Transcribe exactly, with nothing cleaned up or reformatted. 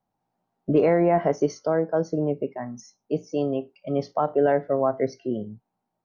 The area has historical significance, is scenic, and is popular for water skiing.